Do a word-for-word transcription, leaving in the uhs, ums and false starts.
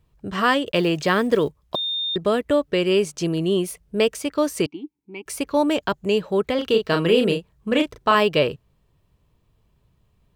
भाई Alejandro Alberto Perez Jimenez Mexico city, Mexico में अपने होटल के कमरे में मृत पाए गए।